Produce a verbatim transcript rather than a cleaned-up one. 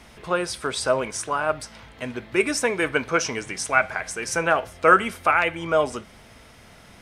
place for selling slabs, and the biggest thing they've been pushing is these slab packs. They send out thirty-five emails a